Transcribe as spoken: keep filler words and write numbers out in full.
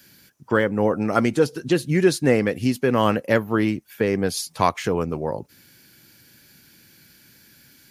Graham Norton. I mean, just just you just name it. He's been on every famous talk show in the world.